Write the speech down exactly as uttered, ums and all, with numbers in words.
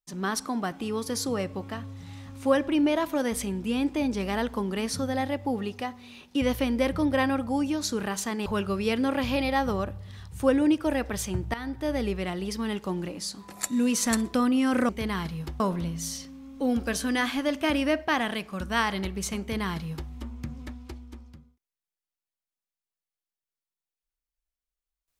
más combativos de su época, fue el primer afrodescendiente en llegar al Congreso de la República y defender con gran orgullo su raza negra. Bajo el gobierno regenerador, fue el único representante del liberalismo en el Congreso. Luis Antonio Robles, un personaje del Caribe para recordar en el Bicentenario.